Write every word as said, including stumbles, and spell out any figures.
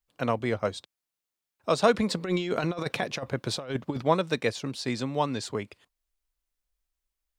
and I'll be your host. I was hoping to bring you another catch-up episode with one of the guests from Season one this week.